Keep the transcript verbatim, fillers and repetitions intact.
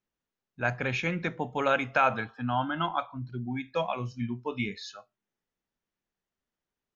La crescente popolarità del fenomeno ha contribuito allo sviluppo di esso.